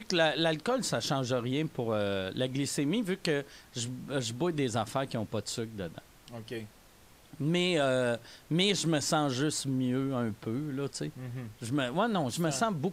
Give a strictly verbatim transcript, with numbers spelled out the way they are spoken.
L'alcool, ça ne change rien pour euh, la glycémie, vu que je, je bois des affaires qui n'ont pas de sucre dedans. OK. Mais, euh, mais je me sens juste mieux un peu, là, tu sais. Mm-hmm. Je me, ouais, non, je me sens beaucoup